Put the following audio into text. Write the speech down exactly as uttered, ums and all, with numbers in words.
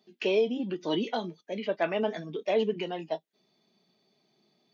الكاري بطريقة مختلفة تمامًا، أنا ما دُقتهاش بالجمال ده.